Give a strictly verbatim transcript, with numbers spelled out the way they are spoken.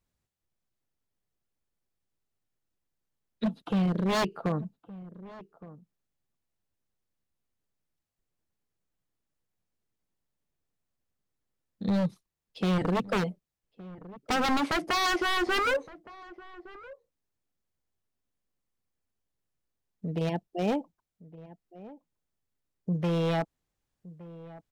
Qué rico, qué rico. Mm, qué rico. Qué rico. ¿Te organizaste eso solo? Vea pues, vea pues, vea, vea.